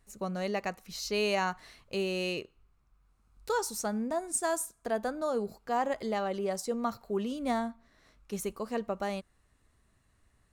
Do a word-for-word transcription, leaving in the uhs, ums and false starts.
cuando él la catfishea, eh, todas sus andanzas tratando de buscar la validación masculina, que se coge al papá de...